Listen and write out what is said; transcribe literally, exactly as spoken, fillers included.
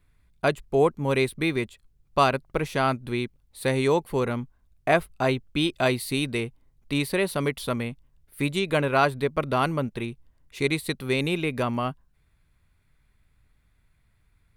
ਅੱਜ port Moresby ਵਿੱਚ ਭਾਰਤ ਪ੍ਰਸ਼ਾਂਤ ਦ੍ਵੀਪ ਸਹਿਯੋਗ ਫੋਰਮ ਐੱਫ ਆਈ ਪੀ ਆਈ ਸੀ ਦੇ ਤੀਸਰੇ ਸਮਿਟ ਸਮੇਂ ਫਿਜੀ ਗਣਰਾਜ ਦੇ ਪ੍ਰਧਾਨ ਮੰਤਰੀ ਸ਼੍ਰੀ ਸਿਤਵੇਨੀ ਲਿਗਾਮਾ